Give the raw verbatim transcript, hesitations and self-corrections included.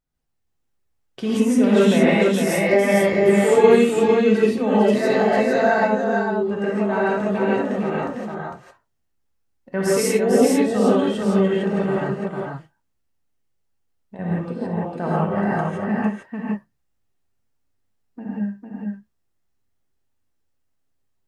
quinze milhões de metros. É, foi, foi em dois mil e onze. Era a determinada, determinada, determinada. É o segundo episódio de temporada. É muito bom, tá lá.